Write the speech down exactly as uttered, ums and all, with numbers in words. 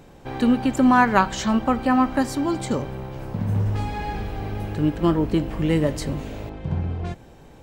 তুমি কি তোমার রাগ সম্পর্কে আমার কাছে বলছো? তুমি তোমার অতীত ভুলে গেছো।